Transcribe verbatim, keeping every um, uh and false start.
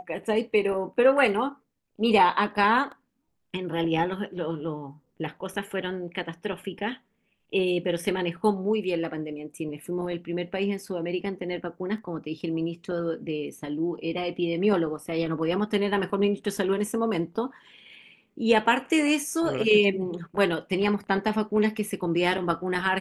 ¿cachai? Pero, pero bueno, mira, acá en realidad los- los- los- las cosas fueron catastróficas, eh, pero se manejó muy bien la pandemia en Chile. Fuimos el primer país en Sudamérica en tener vacunas. Como te dije, el ministro de Salud era epidemiólogo, o sea, ya no podíamos tener a mejor ministro de Salud en ese momento. Y aparte de La eso, verdad es que eh, sí. bueno, teníamos tantas vacunas que se convidaron vacunas